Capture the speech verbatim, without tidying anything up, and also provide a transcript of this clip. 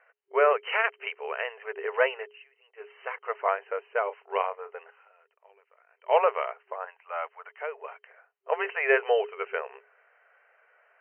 Well, Cat People ends with Irena choosing to sacrifice herself rather than hurt Oliver, and Oliver finds love with a co-worker. Obviously, there's more to the film.